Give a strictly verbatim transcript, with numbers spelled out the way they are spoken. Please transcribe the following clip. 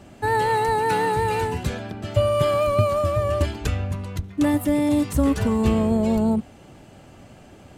なぜそこ